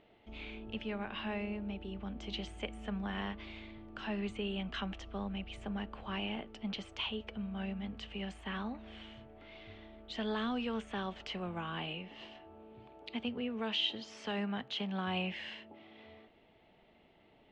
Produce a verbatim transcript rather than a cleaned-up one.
If you're at home, maybe you want to just sit somewhere cozy and comfortable, maybe somewhere quiet, and just take a moment for yourself. Just allow yourself to arrive. I think we rush so much in life.